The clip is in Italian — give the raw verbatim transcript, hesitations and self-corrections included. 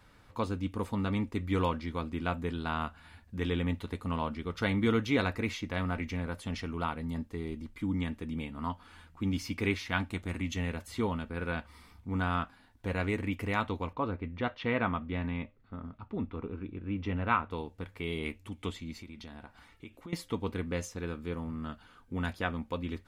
cosa di profondamente biologico al di là della, dell'elemento tecnologico. Cioè in biologia la crescita è una rigenerazione cellulare, niente di più, niente di meno, no? Quindi si cresce anche per rigenerazione, per, una, per aver ricreato qualcosa che già c'era ma viene eh, appunto ri- rigenerato, perché tutto si, si rigenera. E questo potrebbe essere davvero un, una chiave un po' di lettura